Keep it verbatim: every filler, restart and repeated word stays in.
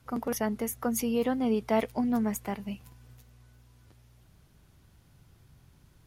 Concursantes consiguieron editar uno más tarde.